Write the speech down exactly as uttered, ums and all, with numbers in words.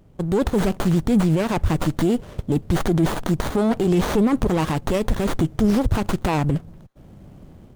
D'autres activités d'hiver à pratiquer, les pistes de ski de fond et les chemins pour la raquette restent toujours praticables.